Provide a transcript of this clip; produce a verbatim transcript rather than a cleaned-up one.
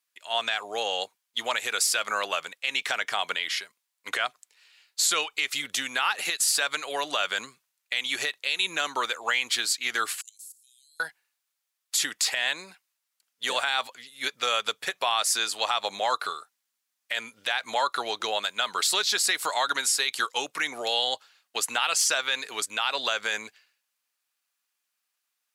on that roll, you want to hit a seven or eleven, any kind of combination, okay? So if you do not hit seven or eleven, and you hit any number that ranges either four to ten, you'll yeah. have, you, the, the pit bosses will have a marker, and that marker will go on that number. So let's just say, for argument's sake, your opening roll was not a seven, it was not eleven.